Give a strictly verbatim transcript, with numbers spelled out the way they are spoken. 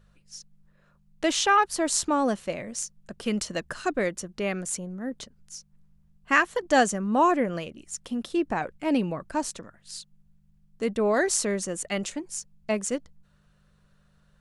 The shops are small affairs, akin to the cupboards of Damascene merchants. Half a dozen modern ladies can keep out any more customers. The door serves as entrance, exit,